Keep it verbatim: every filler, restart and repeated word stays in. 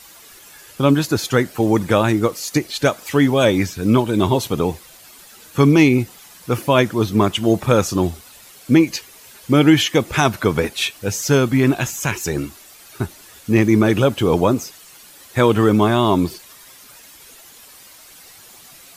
But I'm just a straightforward guy who got stitched up three ways and not in a hospital. For me, the fight was much more personal. Meet Maruška Pavković, a Serbian assassin. Nearly made love to her once. Held her in my arms.